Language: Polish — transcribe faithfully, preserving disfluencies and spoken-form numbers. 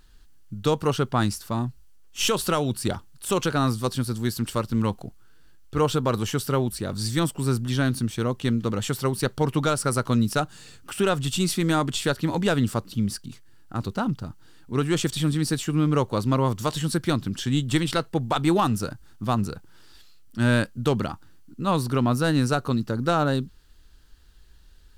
do, proszę Państwa, siostra Łucja. Co czeka nas w dwa tysiące dwudziestym czwartym roku? Proszę bardzo, siostra Łucja. W związku ze zbliżającym się rokiem, dobra, siostra Łucja, portugalska zakonnica, która w dzieciństwie miała być świadkiem objawień fatimskich. A to tamta. Urodziła się w tysiąc dziewięćset siódmym roku, a zmarła w dwa tysiące piątym, czyli dziewięć lat po babie Wandze. Wandze. E, dobra. No, zgromadzenie, zakon i tak dalej.